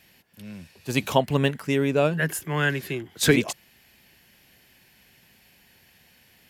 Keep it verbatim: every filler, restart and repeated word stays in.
Mm. Does he complement Cleary though? That's my only thing. So he,